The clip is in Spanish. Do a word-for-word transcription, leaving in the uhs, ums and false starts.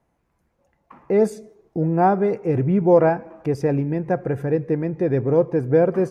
Es un ave herbívora que se alimenta preferentemente de brotes verdes